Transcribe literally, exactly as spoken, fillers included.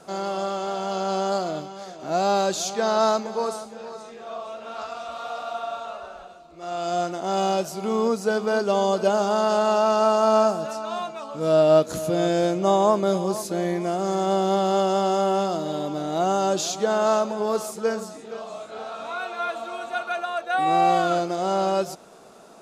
اشکم غصه من از روز ولادت وقف نام حسینم اشکم غسل من از